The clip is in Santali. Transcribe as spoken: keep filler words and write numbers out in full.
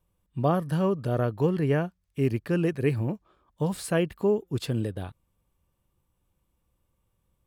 ᱵᱟᱨᱫᱷᱟᱣ ᱫᱟᱨᱟ ᱜᱳᱞ ᱨᱮᱭᱟᱜ ᱮ ᱨᱤᱠᱟᱹ ᱞᱮᱫ ᱨᱮᱦᱚᱸ ᱚᱯᱷᱥᱟᱭᱤᱰ ᱠᱚ ᱩᱪᱷᱟᱹᱱ ᱞᱮᱫᱟ ᱾